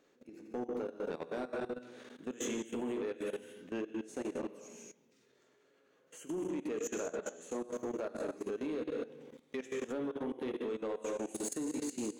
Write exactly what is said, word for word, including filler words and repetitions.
e de Ponta Delgada de regimes universos de cem quilómetros. Segundo critérios gerais que são recomendados em teoria, este programa contempla idosos com sessenta e cinco